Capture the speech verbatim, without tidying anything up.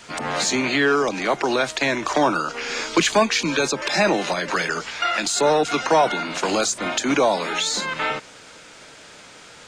Seen here on the upper left-hand corner, which functioned as a panel vibrator and solved the problem for less than two dollars.